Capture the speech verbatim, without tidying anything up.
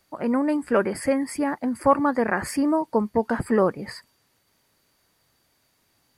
En una inflorescencia en forma de racimo con pocas flores.